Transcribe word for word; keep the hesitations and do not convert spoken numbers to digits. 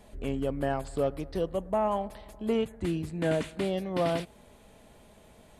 In your mouth, suck it to the bone. Lick these nuts, then run.